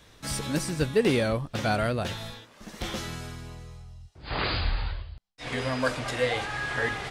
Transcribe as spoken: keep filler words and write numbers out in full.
And this is a video about our life. Here's where I'm working today. Heard